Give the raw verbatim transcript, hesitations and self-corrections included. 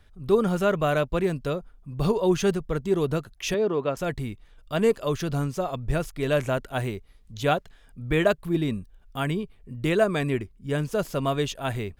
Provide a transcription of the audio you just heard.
दोन हजार बारा पर्यंत बहुऔषध प्रतिरोधक क्षयरोगासाठी अनेक औषधांचा अभ्यास केला जात आहे, ज्यात बेडाक्विलीन आणि डेलामॅनिड यांचा समावेश आहे.